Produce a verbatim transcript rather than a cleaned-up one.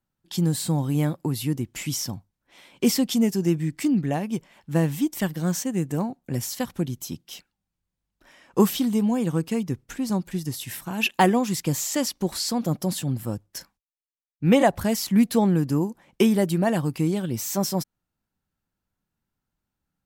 qui ne sont rien aux yeux des puissants. Et ce qui n'est au début qu'une blague va vite faire grincer des dents la sphère politique. Au fil des mois, il recueille de plus en plus de suffrages, allant jusqu'à seize pour cent d'intention de vote. Mais la presse lui tourne le dos et il a du mal à recueillir les cinq cents